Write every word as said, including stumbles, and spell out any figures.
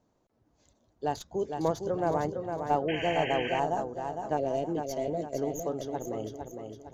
L'escut mostra una banya beguda de daurada de l'edat mitjana en un fons vermell.